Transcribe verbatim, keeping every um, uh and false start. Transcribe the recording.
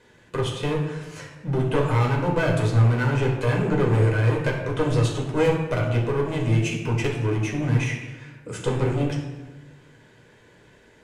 Prostě buď to A nebo B, to znamená, že ten, kdo vyhraje, tak potom zastupuje pravděpodobně větší počet voličů než v tom prvním.